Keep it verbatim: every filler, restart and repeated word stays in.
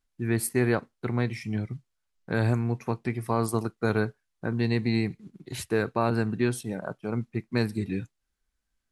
bir vestiyer yaptırmayı düşünüyorum. E, hem mutfaktaki fazlalıkları hem de ne bileyim işte bazen biliyorsun ya atıyorum pekmez geliyor.